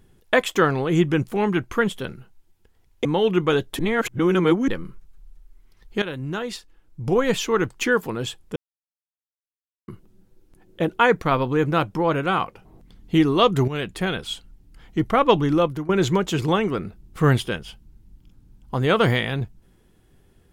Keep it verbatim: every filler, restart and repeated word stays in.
Externally, he'd been formed at Princeton, molded by the tenacious doing him with him. He had a nice, boyish sort of cheerfulness that and I probably have not brought it out. He loved to win at tennis. He probably loved to win as much as Lenglen, for instance. On the other hand,